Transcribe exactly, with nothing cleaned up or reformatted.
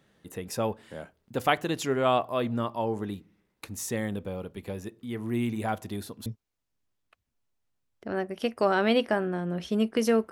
You think so? Yeah. The fact that it's a draw, I'm not overly concerned about it because it, you really have to do something. でもなんか結構アメリカンなあの皮肉ジョーク